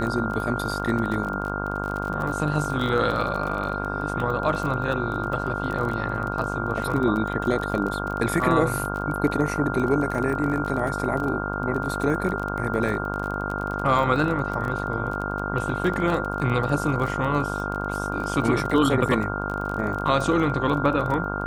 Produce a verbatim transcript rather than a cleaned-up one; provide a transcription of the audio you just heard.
نازل بخمسة وستين مليون. بس انا حاسس بال اسمه ده ارسنال هي اللي داخله فيه قوي يعني. انا حاسس برشلونه شكلها تخلص. الفكره بقى في كنت راشفورد اللي بقول لك عليها دي، ان انت لو عايز تلعبه برضه سترايكر هيبقى لايق. اه ما ده اللي متحمس له. بس الفكره ان بحس ان برشلونه سوق الانتقالات اه سوق الانتقالات بدا اهو.